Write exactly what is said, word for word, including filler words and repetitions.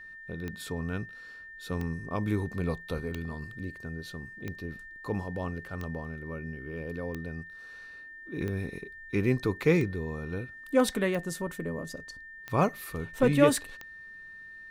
eller sonen, som ja, blir ihop med Lotta eller någon liknande som inte kommer ha barn eller kan ha barn eller vad det nu är, eller åldern. Är det inte okej okay då, eller? Jag skulle ha jättesvårt för det oavsett. Varför? För att jag sk-